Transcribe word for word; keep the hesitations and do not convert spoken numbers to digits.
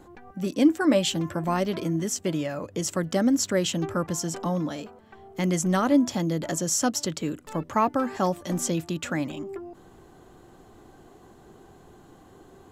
The information provided in this video is for demonstration purposes only and is not intended as a substitute for proper health and safety training.